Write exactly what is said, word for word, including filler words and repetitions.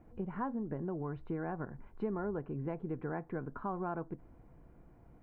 It hasn't been the worst year ever. Jim Ehrlich, executive director of the Colorado